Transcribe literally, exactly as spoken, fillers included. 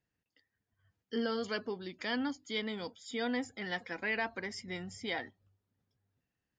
Los Republicanos tienen opciones en la carrera presidencial.